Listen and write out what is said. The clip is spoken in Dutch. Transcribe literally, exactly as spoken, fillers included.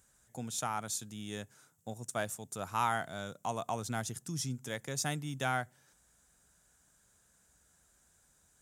commissarissen die uh, ongetwijfeld uh, haar uh, alle, alles naar zich toe zien trekken. Zijn die daar